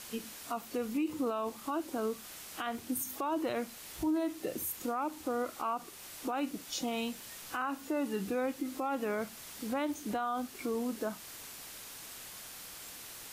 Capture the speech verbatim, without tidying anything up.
of the Wicklow Hotel, and his father pulled the strapper up by the chain after the dirty water went down through the